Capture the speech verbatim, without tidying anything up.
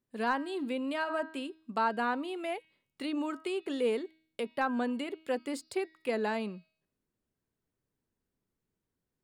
रानी विनयावती बादामीमे त्रिमूर्तिक लेल एकटा मन्दिर प्रतिष्ठित कयलनि।